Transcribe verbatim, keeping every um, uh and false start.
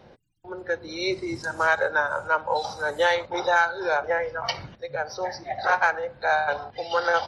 มันก็ดีที่สามารถนำเอาเงินใหญ่ไปทางเอื้อใหญ่เนาะในการส่งสินค้าในการคมนา